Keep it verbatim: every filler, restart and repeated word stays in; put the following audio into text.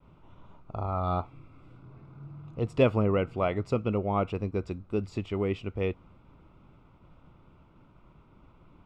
Uh, it's definitely a red flag. It's something to watch. I think that's a good situation to pay